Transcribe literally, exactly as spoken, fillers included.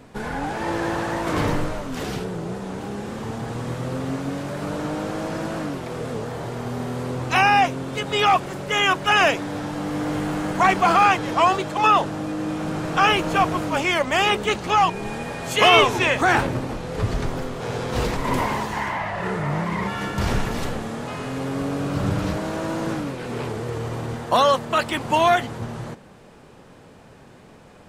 Hey, get me off this damn thing! Right behind you, homie, come on! I ain't jumping for here, man, get close! Jesus! Oh, crap! All fucking board?